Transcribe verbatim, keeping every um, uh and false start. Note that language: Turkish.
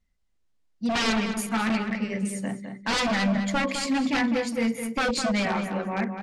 Yani sahil kıyısı. Aynen. Çoğu kişinin kendi işte site içinde yazdığı var.